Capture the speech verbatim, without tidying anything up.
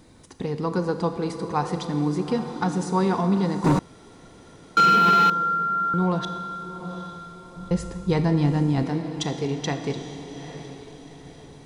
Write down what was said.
predloga za top listu klasične muzike, a za svoje omiljene nula šest jedan jedan jedan četiri četiri.